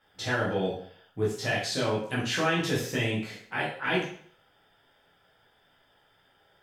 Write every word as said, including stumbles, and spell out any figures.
terrible with tech. So I'm trying to think, I, I,